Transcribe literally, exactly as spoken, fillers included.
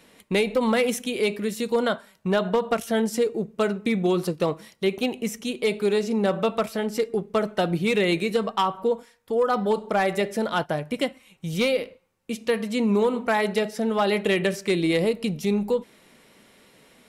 नहीं तो मैं इसकी एक्यूरेसी को ना नब्बे परसेंट से ऊपर भी बोल सकता हूं, लेकिन इसकी एक्यूरेसी नब्बे परसेंट से ऊपर तभी रहेगी जब आपको थोड़ा बहुत प्राइजेक्शन आता है, ठीक है। ये स्ट्रेटजी नॉन प्राइजेक्शन वाले ट्रेडर्स के लिए है कि जिनको